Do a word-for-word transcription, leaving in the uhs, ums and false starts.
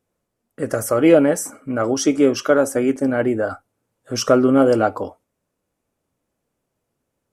Eta zorionez, nagusiki euskaraz egiten ari da, euskalduna delako.